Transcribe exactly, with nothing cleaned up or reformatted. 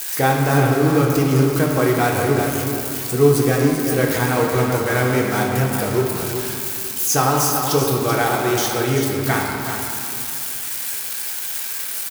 कामदारहरू र तिनीहरूका परिवारहरूलाई रोजगारी र खाना उपलब्ध गराउने माध्यमका रूपमा चार्ल्स चौथोद्वारा आदेश गरिएको काम